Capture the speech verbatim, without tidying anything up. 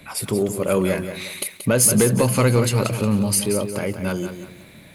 حسيته اوفر قوي يعني. بس بقيت بتفرج يا باشا على الافلام المصري بقى بتاعتنا